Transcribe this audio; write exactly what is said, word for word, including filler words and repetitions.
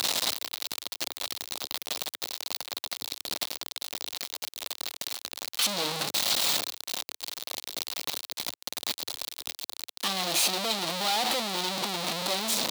Analicé, bueno, voy a terminar con